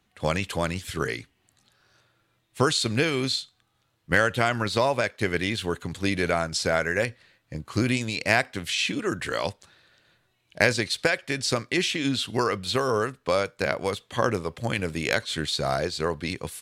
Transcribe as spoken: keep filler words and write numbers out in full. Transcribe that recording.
twenty twenty-three. First, some news. Maritime resolve activities were completed on Saturday, including the active shooter drill. As expected, some issues were observed, but that was part of the point of the exercise. There will be a